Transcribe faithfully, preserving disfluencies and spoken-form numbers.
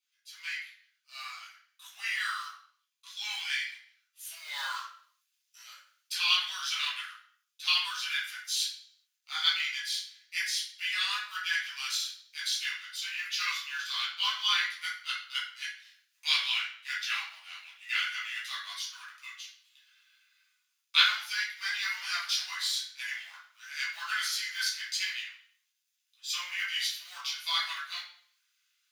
to make uh, queer clothing for uh, toddlers and under, toddlers and infants. I mean, it's it's beyond ridiculous and stupid. So you've chosen your side. Bud Light, Bud Light, good job on that one. You got, I mean, you're talking about screwing a pooch. I don't think many of them have a choice anymore. We're going to see this continue. So many of these Fortune five hundred companies,